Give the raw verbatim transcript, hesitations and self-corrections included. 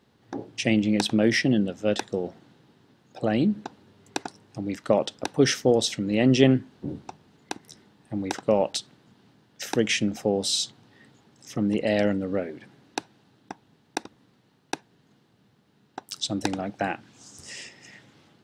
changing its motion in the vertical plane, and we've got a push force from the engine, and we've got friction force from the air and the road. Something like that.